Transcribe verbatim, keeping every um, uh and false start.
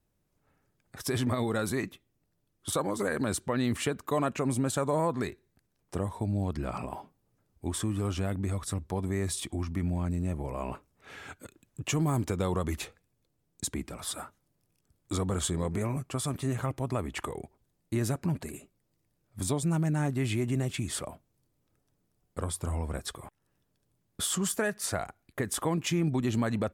Chceš ma uraziť? Samozrejme, splním všetko, na čom sme sa dohodli. Trochu mu odľahlo. Usúdil, že ak by ho chcel podviesť, už by mu ani nevolal. Čo mám teda urobiť? Spýtal sa. Zober si mobil, čo som ti nechal pod lavičkou. Je zapnutý. V zozname nájdeš jediné číslo. Roztrhol vrecko. Sústreď sa. Keď skončím, budeš mať iba